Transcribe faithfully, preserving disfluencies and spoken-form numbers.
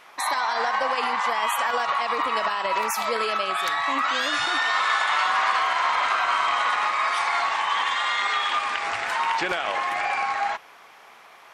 Estelle, I love the way you dressed. I love everything about it. It was really amazing. Thank you. Janelle.